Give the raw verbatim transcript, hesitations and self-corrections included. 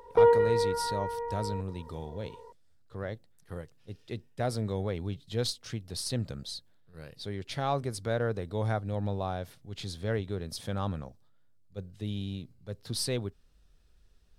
achalasia itself doesn't really go away, correct? Correct. It it doesn't go away. We just treat the symptoms. Right. So your child gets better, they go have normal life, which is very good. It's phenomenal. But the but to say with